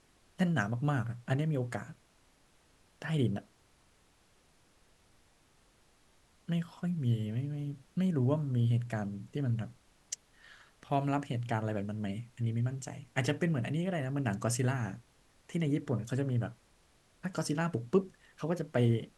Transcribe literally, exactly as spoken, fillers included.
แน่นหนามากๆอะอันนี้มีโอกาสใต้ดินอะไม่ค่อยมีไม่ไม่ไม่รู้ว่ามีเหตุการณ์ที่มันแบบพร้อมรับเหตุการณ์อะไรแบบนั้นไหมอันนี้ไม่มั่นใจอาจจะเป็นเหมือนอันนี้ก็ได้นะมันหนังก็อดซิลล่าที่ในญี่ปุ่นเขาจะมีแบบถ้าก็อดซิลล่าบุกปุ๊บเขาก็จะไป